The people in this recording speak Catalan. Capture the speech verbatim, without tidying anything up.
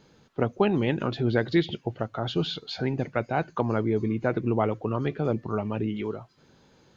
Freqüentment, els seus èxits o fracassos s'han interpretat com la viabilitat global econòmica del programari lliure.